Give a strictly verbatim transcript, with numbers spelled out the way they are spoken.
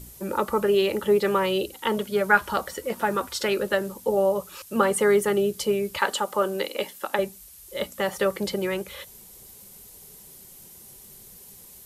I'll probably include in my end of year wrap ups if I'm up to date with them, or my series I need to catch up on if I if they're still continuing.